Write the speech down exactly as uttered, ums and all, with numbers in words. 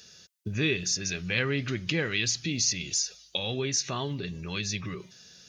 This is a very gregarious species, always found in noisy groups.